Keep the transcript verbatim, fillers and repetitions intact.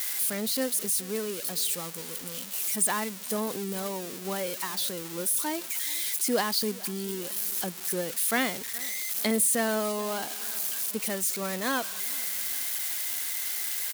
friendships is really a struggle with me because I don't know what it actually looks like to actually be a good friend. And so, because growing up,